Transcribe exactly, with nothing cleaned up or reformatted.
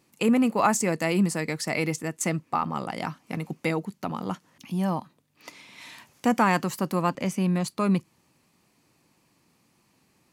Ei me niin kuin asioita ja ihmisoikeuksia edistetä tsemppaamalla ja, ja niin kuin peukuttamalla. Joo. Tätä ajatusta tuovat esiin myös toimittajat.